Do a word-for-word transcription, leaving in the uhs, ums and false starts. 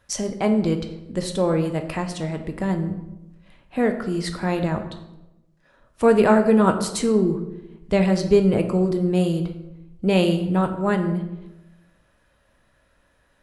had ended the story that Castor had begun, Heracles cried out, "For the Argonauts too there has been a golden maid, nay, not one,